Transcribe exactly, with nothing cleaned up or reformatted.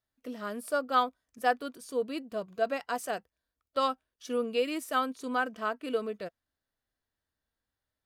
एक ल्हानसो गांव जातूंत सोबीत धबधबे आसात तो शृंगेरी सावन सुमार धा किलोमीटर.